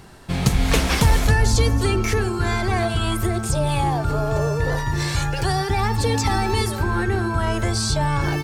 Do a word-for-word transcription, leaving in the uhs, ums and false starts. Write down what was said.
At first you think Cruella is the devil, but after time has worn away the shock,